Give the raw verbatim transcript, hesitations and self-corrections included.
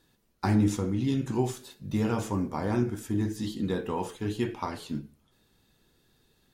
Eine Familiengruft derer von Bayern befindet sich in der Dorfkirche Parchen.